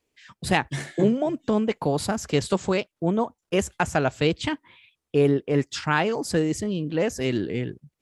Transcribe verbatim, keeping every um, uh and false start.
O sea, un montón de cosas que esto fue, uno es hasta la fecha, el, el trial, se dice en inglés, el, el,